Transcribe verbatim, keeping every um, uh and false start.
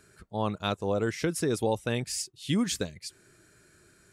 on At The Letter should say as well, thanks, huge thanks